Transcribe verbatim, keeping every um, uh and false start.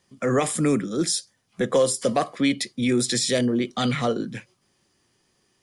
rough noodles because the buckwheat used is generally unhulled.